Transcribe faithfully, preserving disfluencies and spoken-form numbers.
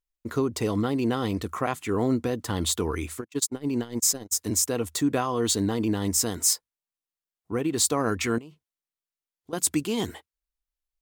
Code tail ninety-nine to craft your own bedtime story for just ninety-nine cents instead of two dollars and ninety-nine cents. Ready to start our journey? Let's begin.